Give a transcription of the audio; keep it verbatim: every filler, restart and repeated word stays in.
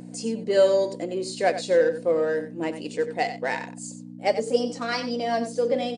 to build a new structure for my future pet rats. At the same time, you know, I'm still going to